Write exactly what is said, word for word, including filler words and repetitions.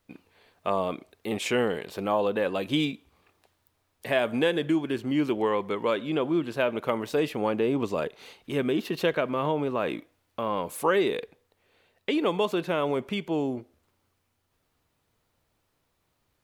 um, insurance and all of that. Like, he have nothing to do with this music world, but right, you know, we were just having a conversation one day. He was like, yeah, man, you should check out my homie, like, um, Fred. And, you know, most of the time when people